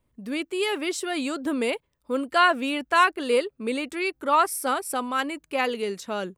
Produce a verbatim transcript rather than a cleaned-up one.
द्वितीय विश्व युद्धमे हुनका वीरताक लेल मिलिट्री क्रॉससँ सम्मानित कयल गेल छल।